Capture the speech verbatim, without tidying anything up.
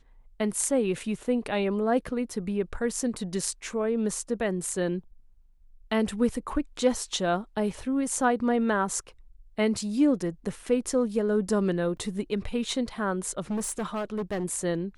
and say if you think I am likely to be a person to destroy Mister Benson." And with a quick gesture, I threw aside my mask and yielded the fatal yellow domino to the impatient hands of Mister Hartley Benson.